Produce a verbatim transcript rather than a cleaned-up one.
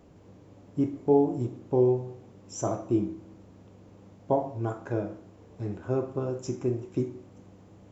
Epok Epok Sardin Pork Knuckle and herbal chicken feet